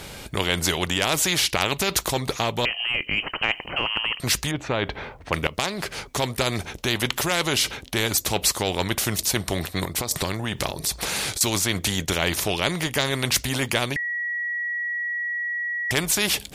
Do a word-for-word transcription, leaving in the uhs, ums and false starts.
Lorenzo Odiase startet, kommt aber Spielzeit. Von der Bank kommt dann David Kravish, der ist Topscorer mit fünfzehn Punkten und fast neun Rebounds. So sind die drei vorangegangenen Spiele gar nicht. Kennt sich